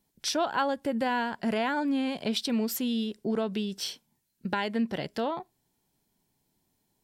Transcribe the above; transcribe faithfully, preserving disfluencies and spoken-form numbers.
Čo ale teda reálne ešte musí urobiť Biden preto,